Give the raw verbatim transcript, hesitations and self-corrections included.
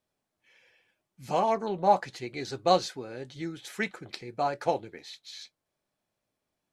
Viral marketing is a buzzword used frequently by economists.